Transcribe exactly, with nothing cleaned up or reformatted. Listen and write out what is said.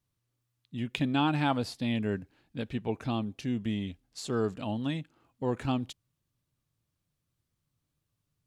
You cannot have a standard that people come to be served only or come to